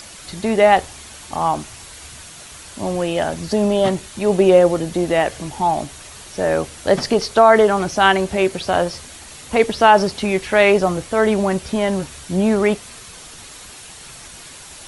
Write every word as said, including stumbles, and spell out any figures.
to do that. Um, when we uh, zoom in, you'll be able to do that from home. So let's get started on assigning paper size, paper sizes to your trays on the thirty-one ten new Ricoh